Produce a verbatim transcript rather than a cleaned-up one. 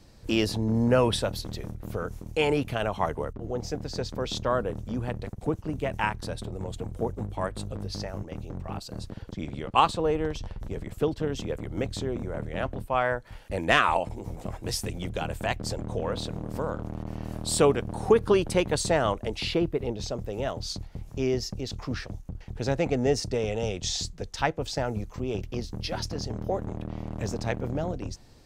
is no substitute for any kind of hardware. When synthesis first started, you had to quickly get access to the most important parts of the sound making process. So you have your oscillators, you have your filters, you have your mixer, you have your amplifier, and now, on this thing, you've got effects and chorus and reverb. So to quickly take a sound and shape it into something else is, is crucial. Because I think in this day and age, the type of sound you create is just as important as the type of melodies.